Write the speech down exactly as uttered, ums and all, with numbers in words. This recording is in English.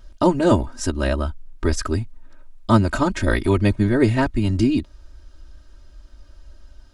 "Oh no," said Layla, briskly. "On the contrary, it would make me very happy indeed."